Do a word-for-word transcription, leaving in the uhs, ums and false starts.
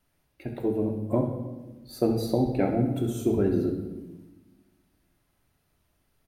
quatre-vingt-un cinq cent quarante Sorèze